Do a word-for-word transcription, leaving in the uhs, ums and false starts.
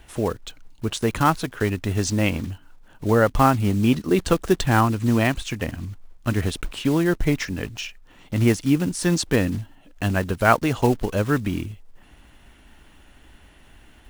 fort, which they consecrated to his name, whereupon he immediately took the town of New Amsterdam under his peculiar patronage, and he has even since been, and I devoutly hope will ever be,